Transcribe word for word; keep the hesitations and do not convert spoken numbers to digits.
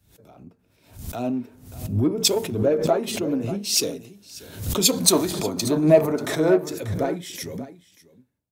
band, and we were talking about bass drum, and he said, because up until this point it had never occurred to a bass drum